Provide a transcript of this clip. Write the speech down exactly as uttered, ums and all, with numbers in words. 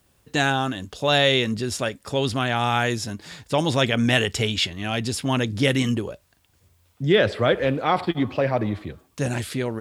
down and play and just like close my eyes. And it's almost like a meditation. You know, I just want to get into it. Yes, right. And after you play, how do you feel? Then I feel